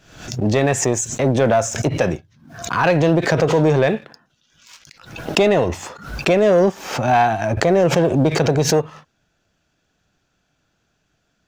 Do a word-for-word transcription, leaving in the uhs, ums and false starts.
Genesis, Exodus ইত্যাদি। আরেকজন বিখ্যাত কবি হলেন কেনে উলফ। কেনে উলফ কেনে উলফের বিখ্যাত কিছু